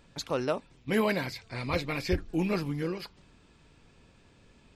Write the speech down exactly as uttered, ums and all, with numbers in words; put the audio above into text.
Ascoldo. Muy buenas. Además van a ser unos buñuelos